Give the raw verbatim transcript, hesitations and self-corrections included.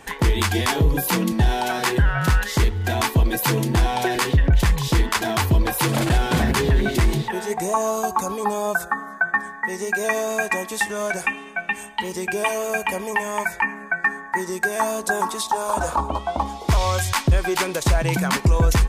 Pretty girl who's so naughty, shake that for me so naughty, shake that for me so naughty. Pretty girl coming off, pretty girl don't you slow down. Pretty girl coming off, pretty girl don't you slow down. Pause, every time the shawty come close,